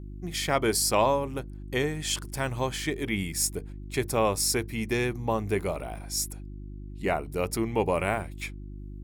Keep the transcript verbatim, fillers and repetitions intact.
شب سال عشق تنها شعریست که تا سپیده ماندگار است. یلداتون مبارک.